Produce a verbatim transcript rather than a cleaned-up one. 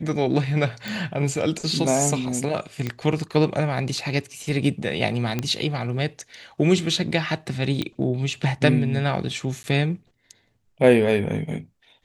جدًا والله أنا أنا سألت الشخص الصح، أصل أنا في كرة القدم أنا ما عنديش حاجات كتيرة جدًا، يعني ما عنديش أي معلومات، ومش باشجّع حتى فريق، ومش باهتم إن إمم. أنا أقعد أشوف، فاهم؟ أيوه، أيوه، أيوه، أيوه.